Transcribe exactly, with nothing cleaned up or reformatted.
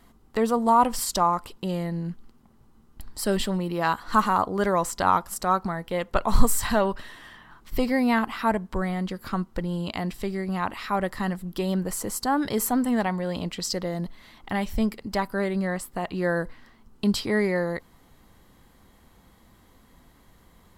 there's a lot of stock in social media, haha, literal stock, stock market, but also figuring out how to brand your company and figuring out how to kind of game the system is something that I'm really interested in. And I think decorating your your interior